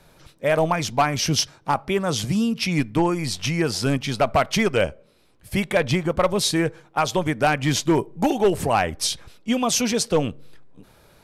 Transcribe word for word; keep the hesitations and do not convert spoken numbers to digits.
eram mais baixos apenas vinte e dois dias antes da partida. Fica a dica para você, as novidades do Google Flights. E uma sugestão,